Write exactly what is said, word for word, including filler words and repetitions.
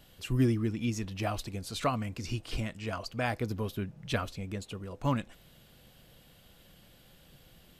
It's really, really easy to joust against a straw man because he can't joust back as opposed to jousting against a real opponent.